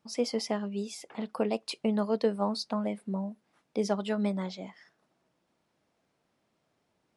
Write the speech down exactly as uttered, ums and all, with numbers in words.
Pour financer ce service, elle collecte une redevance d'enlèvement des ordures ménagères.